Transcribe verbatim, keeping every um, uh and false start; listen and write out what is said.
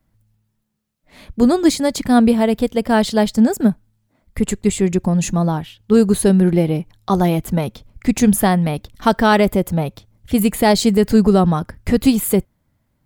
Bunun dışına çıkan bir hareketle karşılaştınız mı? Küçük düşürücü konuşmalar, duygu sömürüleri, alay etmek, küçümsenmek, hakaret etmek, fiziksel şiddet uygulamak, kötü hissetmek.